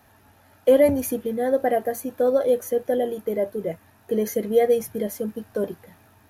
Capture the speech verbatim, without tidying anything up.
Era indisciplinado para casi todo excepto la literatura, que le servía de inspiración pictórica.